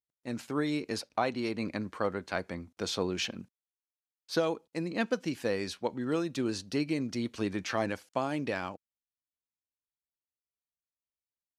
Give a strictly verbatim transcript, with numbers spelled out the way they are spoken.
And three is ideating and prototyping the solution. So in the empathy phase, what we really do is dig in deeply to try to find out